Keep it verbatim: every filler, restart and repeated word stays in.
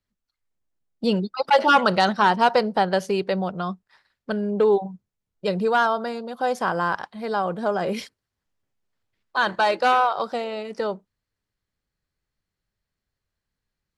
หญิงไม่ค่อยชอบเหมือนกันค่ะถ้าเป็นแฟนตาซีไปหมดเนาะมันดูอย่างที่ว่าว่าไม่ไม่ค่อยสาระให้เราเท่าไหร่อ่านไปก็โอเคจบ